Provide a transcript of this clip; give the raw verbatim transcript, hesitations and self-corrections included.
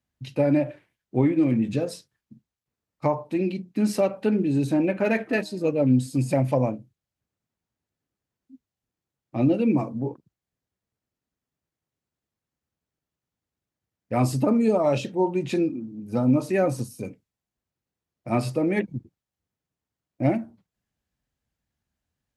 İki tane oyun oynayacağız. Kalktın gittin sattın bizi. Sen ne karaktersiz adammışsın sen falan. Anladın mı? Bu yansıtamıyor, aşık olduğu için nasıl yansıtsın? Yansıtamıyor ki. He?